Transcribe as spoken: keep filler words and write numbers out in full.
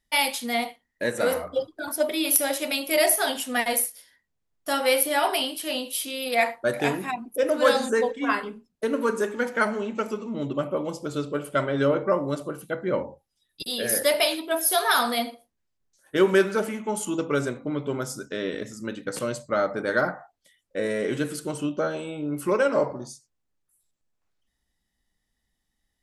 internet, né? Eu Exato. estou falando sobre isso, eu achei bem interessante, mas talvez realmente a gente a- Vai ter um. acabe Eu não vou saturando um dizer pouco a que. área. Eu não vou dizer que vai ficar ruim para todo mundo, mas para algumas pessoas pode ficar melhor e para algumas pode ficar pior. E isso É, depende do profissional, né? eu mesmo já fiz consulta, por exemplo, como eu tomo essas, é, essas medicações para T D A H, é, eu já fiz consulta em Florianópolis.